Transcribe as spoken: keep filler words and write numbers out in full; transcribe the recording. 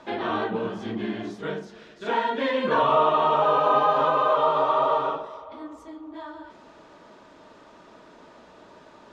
And I was in distress, standing up.